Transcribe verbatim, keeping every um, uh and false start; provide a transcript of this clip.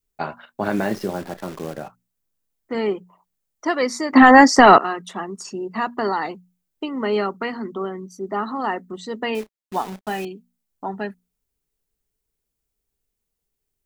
啊，我还蛮喜欢他唱歌的。对，特别是他那首呃传奇，他本来并没有被很多人知道，后来不是被王菲王菲